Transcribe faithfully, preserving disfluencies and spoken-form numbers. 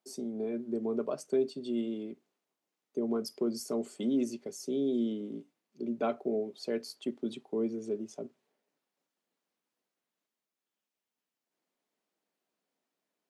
Sim, né, demanda bastante de ter uma disposição física, assim, e lidar com certos tipos de coisas ali, sabe.